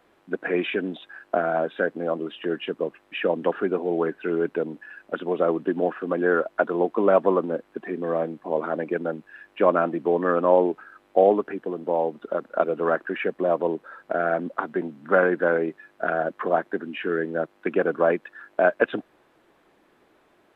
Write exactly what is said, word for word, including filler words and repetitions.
the patience, uh, certainly under the stewardship of Sean Duffy the whole way through it. And I suppose I would be more familiar at a local level and the, the team around Paul Hannigan and John Andy Boner and all all the people involved at, at a directorship level um, have been very, very uh, proactive, ensuring that they get it right. Uh, it's